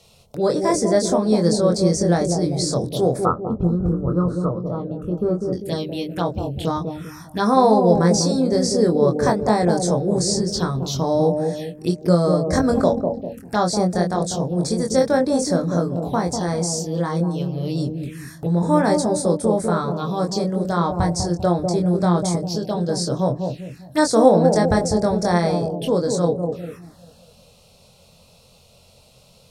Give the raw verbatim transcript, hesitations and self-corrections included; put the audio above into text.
我一开始在创业的时候，其实是来自于手作坊，一瓶一瓶我用手在那边贴贴纸，在那边倒瓶装。然后我蛮幸运的是，我看待了宠物市场，从一个看门狗到现在到宠物，其实这段历程很快，才十来年而已。我们后来从手作坊，然后进入到半自动，进入到全自动的时候，那时候我们在半自动在做的时候。